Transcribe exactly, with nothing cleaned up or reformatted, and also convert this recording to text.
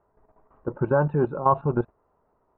The presenters also discussed